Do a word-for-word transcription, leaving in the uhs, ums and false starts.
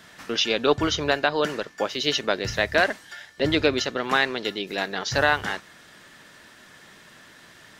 berusia dua puluh sembilan tahun, berposisi sebagai striker, dan juga bisa bermain menjadi gelandang serang.